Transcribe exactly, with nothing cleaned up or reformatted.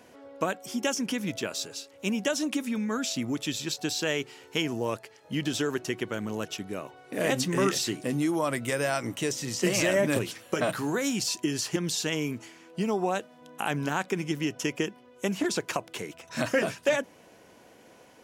But he doesn't give you justice, and he doesn't give you mercy, which is just to say, hey, look, you deserve a ticket, but I'm going to let you go. Yeah, That's and, mercy. And you want to get out and kiss his hand. Exactly. But grace is him saying, you know what? I'm not going to give you a ticket, and here's a cupcake. that